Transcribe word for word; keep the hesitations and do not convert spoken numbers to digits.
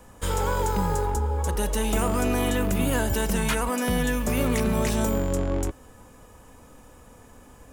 От этой ёбаной любви, от этой ёбаной любви мне нужен